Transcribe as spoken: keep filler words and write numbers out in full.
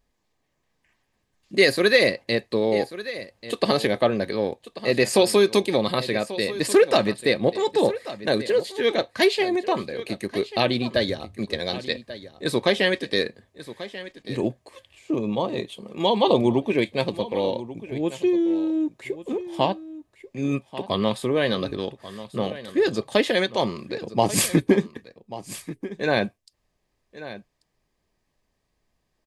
で、それで、えっと、ちょっと話が変わるんだけど、えで、そう、そういう登記簿の話があって、で、それとは別で、もともと、うちの父親が会社辞めたんだよ、結局。アーリーリタイアみたいな感じで。で、そう、会社辞めてて、ろくじゅう前じゃないまあ、まだろくじゅういってなかったから、ごじゅうきゅう? はんとかな、それぐらいなんだけど、なとりあえず会社辞めたんだよ、まず。まず。え、なんか、え、なんか、